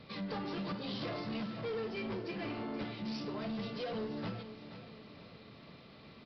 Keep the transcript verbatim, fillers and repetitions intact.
Там живут несчастные люди, люди, люди, что они не делают.